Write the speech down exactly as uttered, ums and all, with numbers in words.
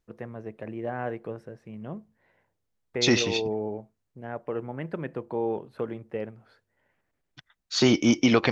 por temas de calidad y cosas así, ¿no? Sí, sí, sí. Pero nada, por el momento me tocó solo internos. Sí, y, y lo que